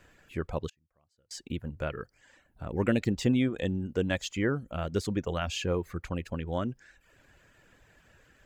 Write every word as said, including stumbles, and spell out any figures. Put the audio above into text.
your publishing process even better. Uh, we're going to continue in the next year. Uh, this will be the last show for twenty twenty-one.